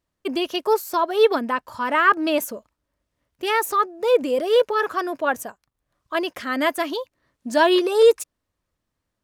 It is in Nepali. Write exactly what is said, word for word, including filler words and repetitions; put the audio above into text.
देखेको सबैभन्दा खराब मेस हो। त्यहाँ सधैँ धेरै पर्खनुपर्छ अनि खाना चाहिँ जहिल्यै